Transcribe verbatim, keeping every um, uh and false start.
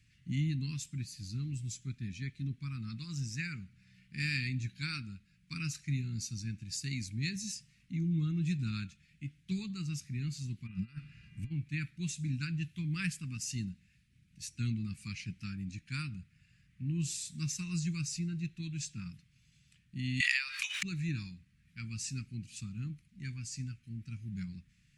e nós precisamos nos proteger aqui no Paraná. A dose zero é indicada para as crianças entre seis meses e um ano de idade. E todas as crianças do Paraná vão ter a possibilidade de tomar esta vacina, estando na faixa etária indicada, nos, nas salas de vacina de todo o estado. E é a dupla viral, é a vacina contra o sarampo e a vacina contra a rubéola.